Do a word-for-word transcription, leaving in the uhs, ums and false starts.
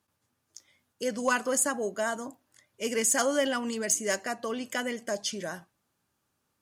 Eduardo es abogado, egresado de la Universidad Católica del Táchira.